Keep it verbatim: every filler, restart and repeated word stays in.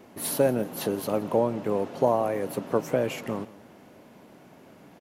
Sentences I'm going to apply as a professional.